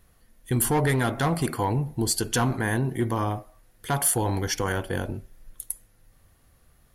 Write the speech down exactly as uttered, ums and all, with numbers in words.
Im Vorgänger Donkey Kong musste Jumpman über Plattformen gesteuert werden.